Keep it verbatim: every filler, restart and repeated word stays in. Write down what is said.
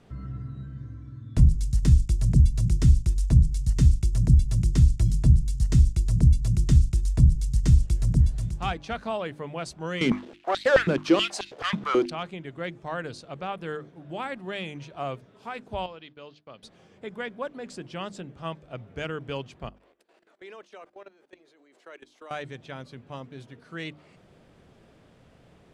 Hi, Chuck Hawley from West Marine. We're here in the Johnson pump booth talking to Greg Pardes about their wide range of high-quality bilge pumps. Hey, Greg, what makes the Johnson pump a better bilge pump? Well, you know, Chuck, one of the things that we've tried to strive at Johnson Pump is to create